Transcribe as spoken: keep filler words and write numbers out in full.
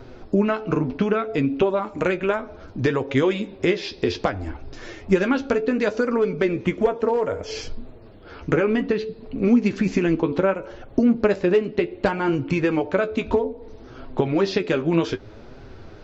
una ruptura en toda regla de lo que hoy es España. Y además pretende hacerlo en veinticuatro horas. Realmente es muy difícil encontrar un precedente tan antidemocrático como ese que algunos